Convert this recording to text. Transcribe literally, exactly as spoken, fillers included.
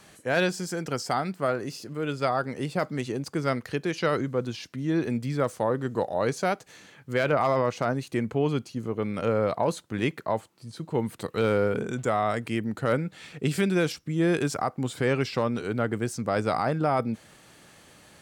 Ja, das ist interessant, weil ich würde sagen, ich habe mich insgesamt kritischer über das Spiel in dieser Folge geäußert, werde aber wahrscheinlich den positiveren äh, Ausblick auf die Zukunft äh, da geben können. Ich finde, das Spiel ist atmosphärisch schon in einer gewissen Weise einladend.